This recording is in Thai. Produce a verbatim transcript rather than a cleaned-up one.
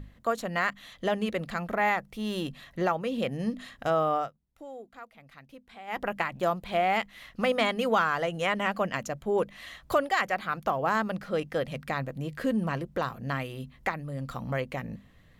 ก็ชนะแล้วนี่เป็นครั้งแรกที่เราไม่เห็นเอ่อผู้เข้าแข่งขันที่แพ้ประกาศยอมแพ้ไม่แมนนี่หว่าอะไรเงี้ยนะคนอาจจะพูดคนก็อาจจะถามต่อว่ามันเคยเกิดเหตุการณ์แบบนี้ขึ้นมาหรือเปล่าในการเมืองของอเมริกัน